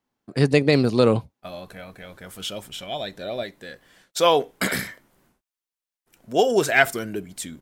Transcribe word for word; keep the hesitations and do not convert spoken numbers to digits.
His nickname is Little. Oh, okay, okay, okay. For sure, for sure. I like that. I like that. So, what was after N W two?